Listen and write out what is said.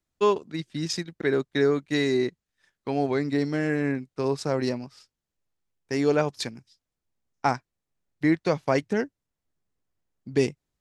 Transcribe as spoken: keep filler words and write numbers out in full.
Difícil, pero creo que como buen gamer todos sabríamos. Te digo las opciones. A. Virtua Fighter. B.